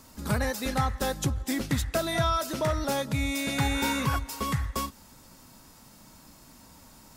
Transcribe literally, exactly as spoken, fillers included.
घणे दिना ते चुप थी पिस्टल आज बोलेगी।